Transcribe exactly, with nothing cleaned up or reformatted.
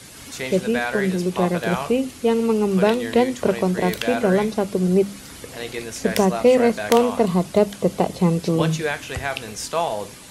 Jadi pembuluh darah bersih yang mengembang dan berkontraksi dalam satu menit sebagai respon terhadap detak jantung.